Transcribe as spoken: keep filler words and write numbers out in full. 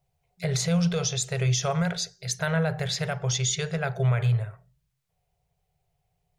Els seus dos estereoisòmers estan a la tercera posició de la cumarina.